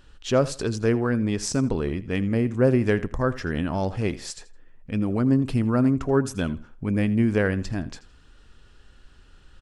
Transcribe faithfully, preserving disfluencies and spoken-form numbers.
Just as they were in the assembly, they made ready their departure in all haste, and the women came running towards them when they knew their intent.